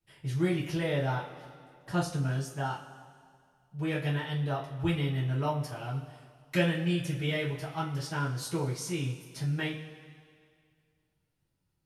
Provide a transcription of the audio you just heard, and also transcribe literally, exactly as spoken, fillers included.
it's really clear that customers that we are going to end up winning in the long term going to need to be able to understand the Story Seed to make